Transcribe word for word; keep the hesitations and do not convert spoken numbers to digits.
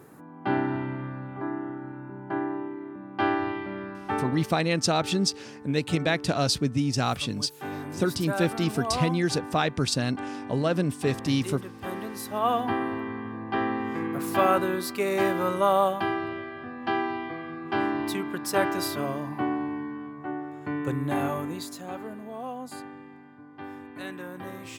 For refinance options, and they came back to us with these options. thirteen fifty for ten years at five percent, eleven fifty for Independence Hall. Our fathers gave a law to protect us all. But now these tavern walls and a nation